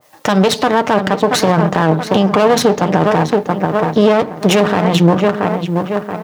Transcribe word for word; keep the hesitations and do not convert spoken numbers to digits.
També és parlat al Cap Occidental, que inclou la ciutat del Cap, i a Johannesburg.